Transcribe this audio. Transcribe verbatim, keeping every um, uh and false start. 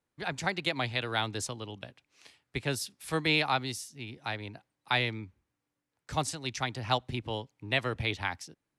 I'm trying to get my head around this a little bit, because for me, obviously, I mean, I am constantly trying to help people never pay taxes.